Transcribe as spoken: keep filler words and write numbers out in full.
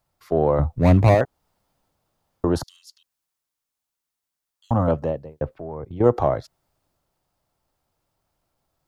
for one part, you're responsible owner of that data for your parts.